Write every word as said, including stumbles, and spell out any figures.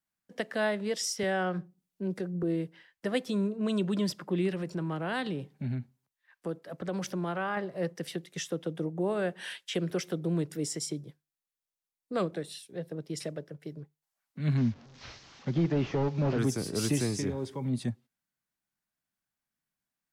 Такая версия, как бы, давайте мы не будем спекулировать на морали, угу. вот, потому что мораль – это все-таки что-то другое, чем то, что думают твои соседи. Ну, то есть это вот если об этом фильме. Угу. Какие-то еще, может Рецен- быть, сериалы вспомните?